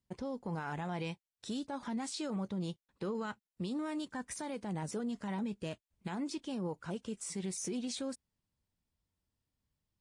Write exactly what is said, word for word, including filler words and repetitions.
瞳子が現れ、聞いた話をもとに、童話、民話に隠された謎に絡めて、難事件を解決する推理小説。